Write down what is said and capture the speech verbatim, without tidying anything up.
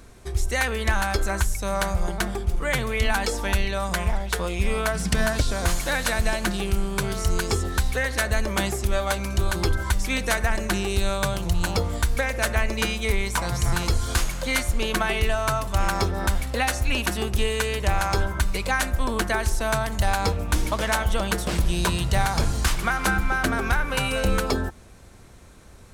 Staring at the sun, pray we last for long. For you are special, special than the roses, special than my silver wine gold, sweeter than the honey, better than the years I've seen. Kiss me, my lover, let's live together. They can't put us under, we could have joined together. Mama, mama, mama, you.